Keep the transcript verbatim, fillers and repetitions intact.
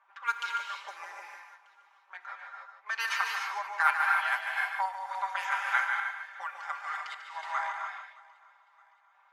ธุรกิจก็คงมันก็ไม่ได้ทำร่วมกันอย่างเงี้ยพ่อก็ต้องไปหาคนทำธุรกิจร่วมใหม่